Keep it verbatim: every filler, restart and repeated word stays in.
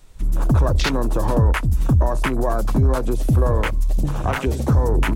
Clutching onto hope. Ask me what I do, I just flow. I just cope.